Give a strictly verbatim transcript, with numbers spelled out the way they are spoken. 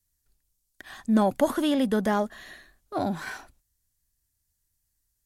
No po chvíli dodal: oh,